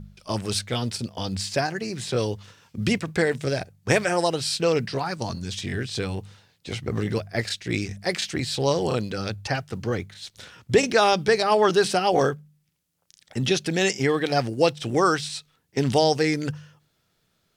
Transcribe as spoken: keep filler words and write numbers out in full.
of Wisconsin on Saturday, so be prepared for that. We haven't had a lot of snow to drive on this year, so just remember to go extra, extra slow and uh, tap the brakes. Big, uh, big hour this hour. In just a minute here, we're going to have What's Worse involving